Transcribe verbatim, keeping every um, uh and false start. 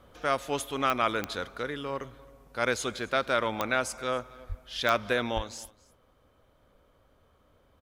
A fost un an al încercărilor care societatea românească și-a demonstrat